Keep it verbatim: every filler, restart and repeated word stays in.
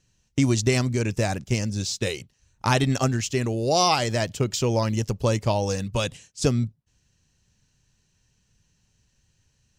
He was damn good at that at Kansas State. I didn't understand why that took so long to get the play call in, but some